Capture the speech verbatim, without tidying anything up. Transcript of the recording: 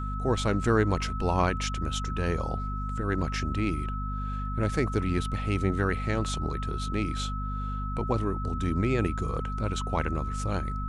Of course, I'm very much obliged to Mister Dale, very much indeed, and I think that he is behaving very handsomely to his niece, but whether it will do me any good, that is quite another thing.